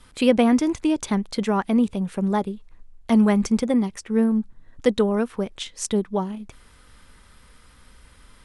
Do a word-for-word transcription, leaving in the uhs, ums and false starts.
She abandoned the attempt to draw anything from Letty, and went into the next room, the door of which stood wide.